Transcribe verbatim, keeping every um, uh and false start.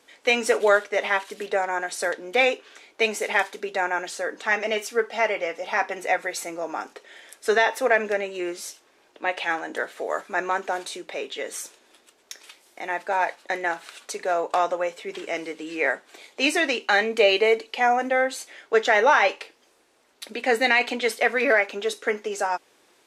things at work that have to be done on a certain date, things that have to be done on a certain time, and it's repetitive. It happens every single month. So that's what I'm going to use my calendar for, my month on two pages. And I've got enough to go all the way through the end of the year. These are the undated calendars, which I like, because then I can just, every year I can just print these off